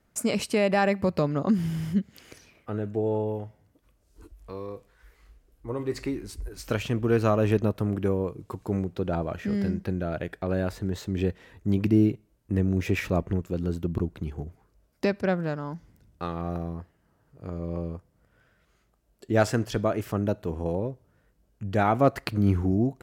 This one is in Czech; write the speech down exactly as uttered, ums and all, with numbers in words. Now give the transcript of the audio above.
Vlastně ještě dárek potom, no. A nebo uh, ono vždycky strašně bude záležet na tom, kdo, komu to dáváš, mm. jo, ten, ten dárek, ale já si myslím, že nikdy nemůžeš šlápnout vedle s dobrou knihou. To je pravda, no. A uh, já jsem třeba i fanda toho, dávat knihu,